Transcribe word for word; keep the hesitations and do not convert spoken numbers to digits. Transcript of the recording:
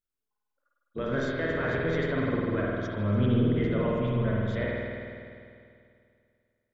Les necessitats bàsiques ja estan prou cobertes, com a mínim des de l'Office noranta-set.